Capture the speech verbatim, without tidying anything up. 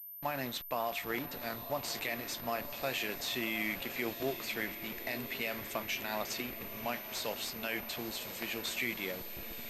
My name's Bart Reed, and once again it's my pleasure to give you a walkthrough of the N P M functionality in Microsoft's Node Tools for Visual Studio.